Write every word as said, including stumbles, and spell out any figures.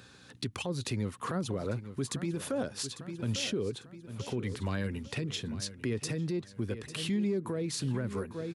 Depositing of Crasweller was to be the first, and should, according to my own intentions, be attended with a peculiar grace and reverence,